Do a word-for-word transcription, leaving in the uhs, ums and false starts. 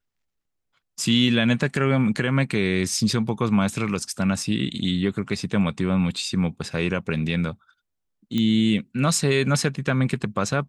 Sí, la neta, creo, créeme que sí son pocos maestros los que están así y yo creo que sí te motivan muchísimo pues a ir aprendiendo. Y no sé, no sé a ti también qué te pasa,